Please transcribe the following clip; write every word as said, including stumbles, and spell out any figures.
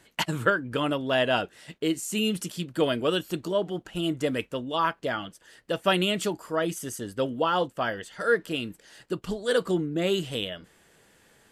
ever gonna let up. It seems to keep going, whether it's the global pandemic, the lockdowns, the financial crises, the wildfires, hurricanes, the political mayhem.